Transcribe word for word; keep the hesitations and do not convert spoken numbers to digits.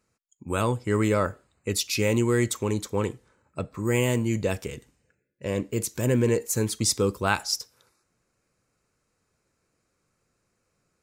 Well, here we are. It's January twenty twenty, a brand new decade, and it's been a minute since we spoke last.